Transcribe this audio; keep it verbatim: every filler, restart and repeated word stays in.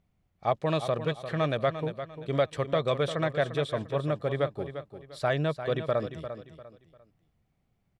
ଆପଣ ସର୍ବେକ୍ଷଣ ନେବାକୁ କିମ୍ବା ଛୋଟ ଗବେଷଣା କାର୍ଯ୍ୟ ସମ୍ପୂର୍ଣ୍ଣ କରିବାକୁ ସାଇନ୍ ଅପ୍ କରିପାରନ୍ତି।